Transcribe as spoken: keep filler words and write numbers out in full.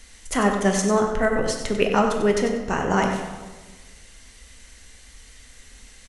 Time does not purpose to be outwitted by life.